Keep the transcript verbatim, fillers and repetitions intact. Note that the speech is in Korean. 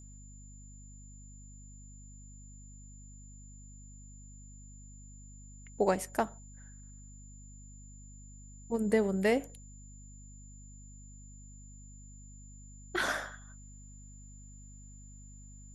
뭐가 있을까? 뭔데, 뭔데?